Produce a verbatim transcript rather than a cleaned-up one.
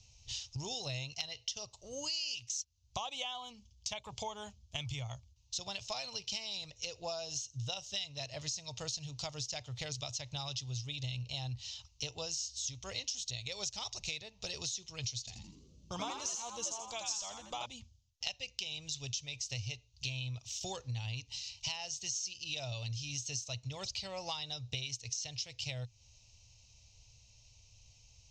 ruling, and it took weeks. Bobby Allen, tech reporter, N P R. So when it finally came, it was the thing that every single person who covers tech or cares about technology was reading, and it was super interesting. It was complicated, but it was super interesting. Remind us how this all got started, Bobby? Epic Games, which makes the hit game Fortnite, has this C E O, and he's this like North Carolina-based eccentric character.